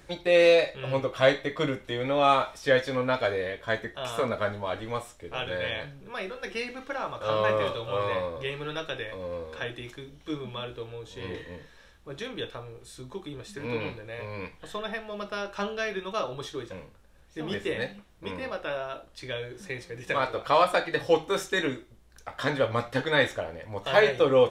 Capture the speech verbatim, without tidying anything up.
見て、うん、本当帰ってくるっていうのは試合中の中で帰ってきそうな感じもありますけどね。あるね。まあいろんなゲームプランは考えてると思うんで、ゲームの中で変えていく部分もあると思うし、うんうん、まあ、準備は多分すごく今してると思うんでね、うんうん、その辺もまた考えるのが面白いじゃん。うん、で見て、ね、見てまた違う選手が出たりとか、まあ、あと川崎でホッとしてる感じは全くないですからね。もうタイトルを